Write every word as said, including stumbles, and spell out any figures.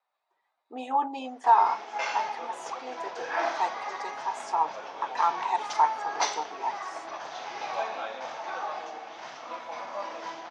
Mi wn i'n dda ar cymysged y dinaethau cymdeithasol ac amherffaith y wladwriaeth.